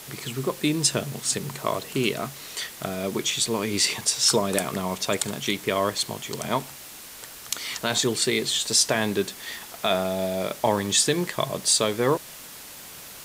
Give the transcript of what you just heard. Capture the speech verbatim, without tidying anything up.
because we've got the internal SIM card here, uh, which is a lot easier to slide out now I've taken that G P R S module out. And as you'll see, it's just a standard uh, orange SIM card. So there are